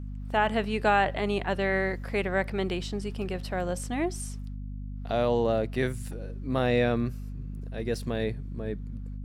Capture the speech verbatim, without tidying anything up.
Thad, have you got any other creative recommendations you can give to our listeners? I'll uh, give my, um, I guess my my